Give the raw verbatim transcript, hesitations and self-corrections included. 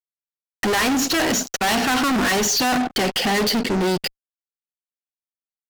Leinster ist zweifacher Meister der Celtic League.